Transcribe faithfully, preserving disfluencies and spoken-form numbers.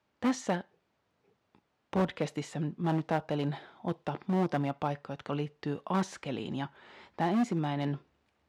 Tässä podcastissa mä nyt ajattelin ottaa muutamia paikkoja, jotka liittyy askeliin. Ja tämä ensimmäinen